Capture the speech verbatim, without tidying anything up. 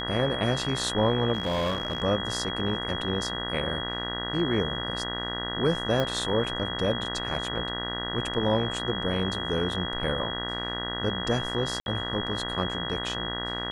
and as he swung on a bar above the sickening emptiness of air, he realized, with that sort of dead detachment which belongs to the brains of those in peril, the deathless and hopeless contradiction